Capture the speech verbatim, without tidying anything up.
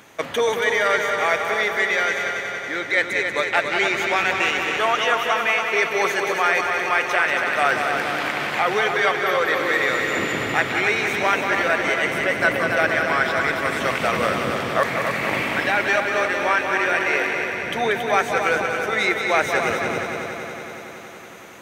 Two videos or three videos, you'll get it, but at least one a day. If you don't hear from me, they post it to my, to my channel because I will be uploading videos. At least one video a day. Expect that from Daniel Marshall Infrastructure World. And I'll be uploading one video a day. Two if possible, three if possible.